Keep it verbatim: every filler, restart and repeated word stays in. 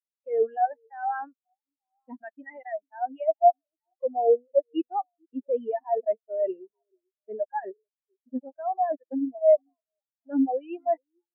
que de un lado estaban las máquinas de granizado y eso, como un huequito, y seguías al resto del, del local. Entonces cada uno de nosotros nos movemos. Nos movimos,